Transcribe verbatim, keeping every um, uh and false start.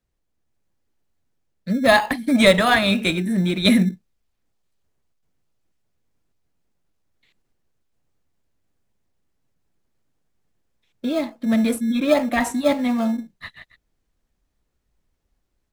Enggak, dia doang yang kayak gitu sendirian. Iya, cuman dia sendirian, kasihan emang.